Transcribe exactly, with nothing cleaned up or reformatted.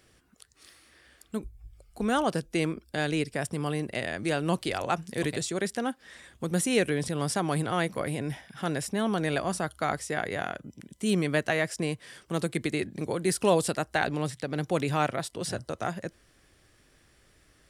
No, kun me aloitettiin Leadcast, niin mä olin vielä Nokialla yritysjuristina, okay. mutta mä siirryin silloin samoihin aikoihin Hannes Snellmanille osakkaaksi ja, ja tiiminvetäjäksi, niin mun toki piti niin kuin disclosata tämä, että mulla on sitten tämmöinen podiharrastus, että tota, et